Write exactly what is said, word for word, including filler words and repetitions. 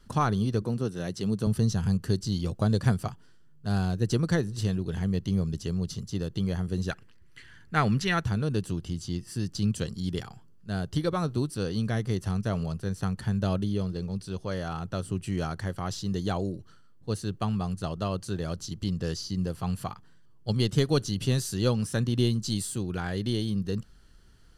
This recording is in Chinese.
跨领域的工作者来节目中分享和科技有关的看法。那在节目开始之前，如果你还没有订阅我们的节目，请记得订阅和分享。那我们今天要谈论的主题其实是精准医疗。那 T 哥帮的读者应该可以常在我们网站上看到利用人工智慧啊、大数据啊，开发新的药物，或是帮忙找到治疗疾病的新的方法。我们也贴过几篇使用 三 D 列印技术来列印人